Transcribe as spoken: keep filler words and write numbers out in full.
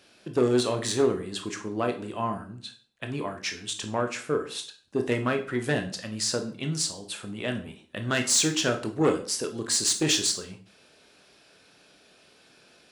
those auxiliaries which were lightly armed, and the archers to march first, that they might prevent any sudden insults from the enemy, and might search out the woods that looked suspiciously,